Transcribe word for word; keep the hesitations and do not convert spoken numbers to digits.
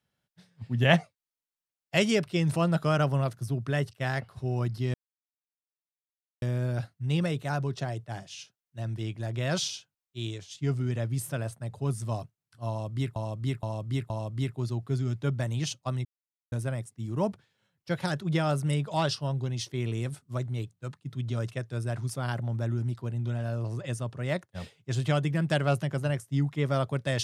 Ugye? Egyébként vannak arra vonatkozó pletykák, hogy némelyik elbocsátás nem végleges, és jövőre vissza lesznek hozva a, bir, a, bir, a, bir, a birkózók közül többen is, amik az em iksz té Europe, csak hát ugye az még alsó hangon is fél év, vagy még több, ki tudja, hogy kétezer-huszonhármon belül mikor indul el ez a projekt, ja. És hogyha addig nem terveznek az en iksz té u ká-vel, akkor teljesen